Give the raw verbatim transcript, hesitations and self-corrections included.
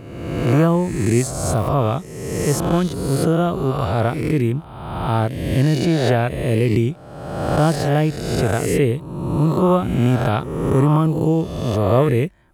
ᱱᱤᱭᱟᱹ ᱜᱨᱤᱥ ᱥᱟᱯᱷᱟᱣᱟᱜ ᱥᱯᱚᱧᱡ ᱩᱥᱟᱹᱨᱟ ᱩᱵ ᱦᱟᱨᱟᱜ ᱠᱨᱤᱢ ᱟᱨ energizer L E D ᱴᱟᱨᱪ light ᱪᱮᱫᱟᱜ ᱥᱮ ᱩᱱᱠᱩᱣᱟᱜ ᱱᱤᱛᱟᱜ ᱯᱚᱨᱤᱢᱟᱱ ᱠᱚ ᱡᱚᱜᱟᱣ ᱨᱮ